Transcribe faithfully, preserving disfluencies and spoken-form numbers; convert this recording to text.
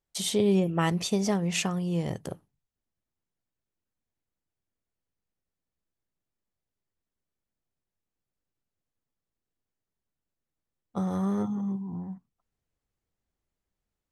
其实也蛮偏向于商业的。哦，